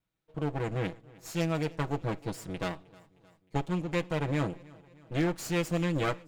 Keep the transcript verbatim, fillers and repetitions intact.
프로그램을 시행하겠다고 밝혔습니다. 교통국에 따르면 뉴욕시에서는 약